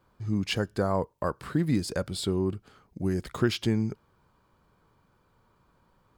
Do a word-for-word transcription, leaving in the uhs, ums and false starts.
who checked out our previous episode with Christian.